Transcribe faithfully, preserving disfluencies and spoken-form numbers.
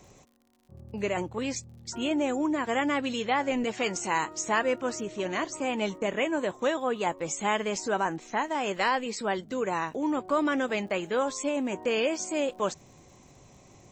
Granqvist tiene una gran habilidad en defensa, sabe posicionarse en el terreno de juego y a pesar de su avanzada edad y su altura, uno coma noventa y dos metros, post